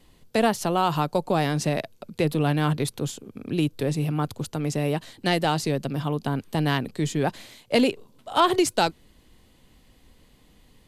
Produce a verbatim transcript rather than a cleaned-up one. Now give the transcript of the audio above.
Perässä laahaa koko ajan se tietynlainen ahdistus liittyen siihen matkustamiseen ja näitä asioita me halutaan tänään kysyä. Eli ahdistaa